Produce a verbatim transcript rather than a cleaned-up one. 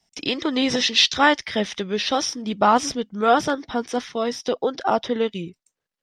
Die indonesischen Streitkräfte beschossen die Basis mit Mörsern, Panzerfäuste und Artillerie.